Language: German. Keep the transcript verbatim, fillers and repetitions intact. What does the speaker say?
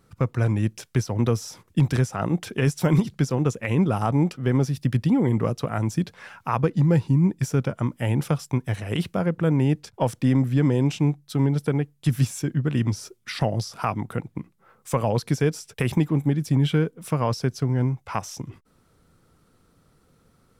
Planet besonders interessant. Er ist zwar nicht besonders einladend, wenn man sich die Bedingungen dort so ansieht, aber immerhin ist er der am einfachsten erreichbare Planet, auf dem wir Menschen zumindest eine gewisse Überlebenschance haben könnten. Vorausgesetzt, Technik und medizinische Voraussetzungen passen.